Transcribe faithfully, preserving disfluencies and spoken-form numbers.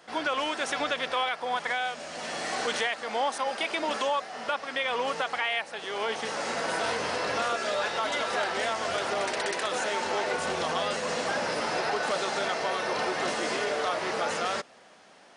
Segunda luta, segunda vitória contra o Jeff Monson. O que que mudou da primeira luta para essa de hoje? Nada, a tática foi a mesma, mas eu me cansei um pouco no segundo round. Não pude fazer o treino da forma que eu, que eu queria, eu estava meio cansado.